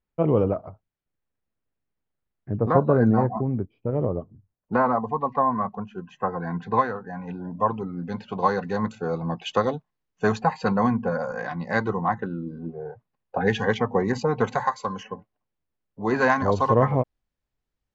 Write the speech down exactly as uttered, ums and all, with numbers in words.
بتشتغل ولا لا؟ انت لا لا تفضل ان هي يعني تكون بتشتغل ولا لا؟ لا لا بفضل طبعا ما اكونش بتشتغل، يعني بتتغير، يعني ال- برضو البنت بتتغير جامد في لما بتشتغل. فيستحسن لو انت يعني قادر ومعاك ال- تعيش عيشه كويسه ترتاح احسن من الشغل، واذا يعني هو اصرت على بصراحة